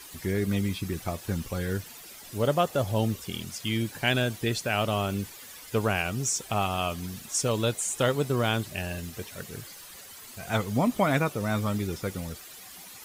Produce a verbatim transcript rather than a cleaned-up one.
good. Maybe he should be a top ten player. What about the home teams? You kind of dished out on the Rams. Um, so let's start with the Rams and the Chargers. At one point, I thought the Rams might be the second worst.